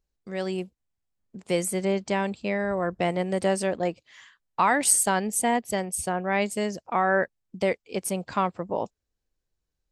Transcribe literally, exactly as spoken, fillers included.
really visited down here or been in the desert, like our sunsets and sunrises are there, it's incomparable.